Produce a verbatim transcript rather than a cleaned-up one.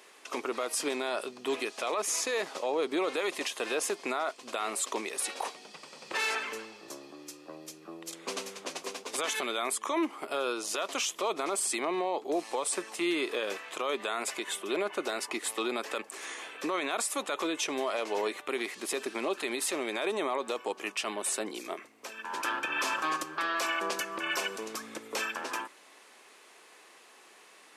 Prebacili na duge talase. Ovo je bilo devet i četrdeset na danskom jeziku. Zašto na danskom? Zato što danas imamo u poseti troje danskih studenta, danskih studenta novinarstva, tako da ćemo evo ovih prvih desetak minuta emisije Novinarenje malo da popričamo sa njima.